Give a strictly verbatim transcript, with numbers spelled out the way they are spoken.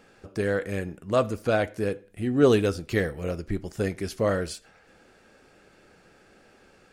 there, and love the fact that he really doesn't care what other people think as far as